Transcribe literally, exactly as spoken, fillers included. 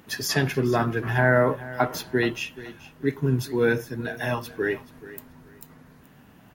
to central London: Harrow, Uxbridge, Rickmansworth and Aylesbury.